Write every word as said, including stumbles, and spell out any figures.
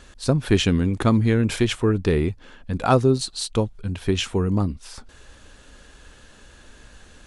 Some fishermen come here and fish for a day, and others stop and fish for a month.